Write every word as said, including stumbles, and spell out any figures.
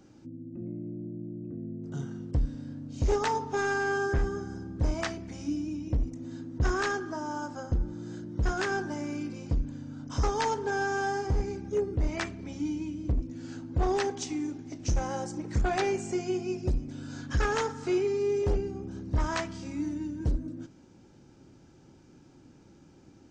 You're my baby, my lover, my lady. All night you make me want you, it drives me crazy. I feel like you